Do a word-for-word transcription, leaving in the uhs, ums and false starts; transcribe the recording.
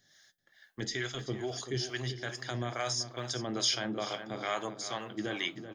Mit Hilfe von Hochgeschwindigkeitskameras konnte man das scheinbare Paradoxon widerlegen.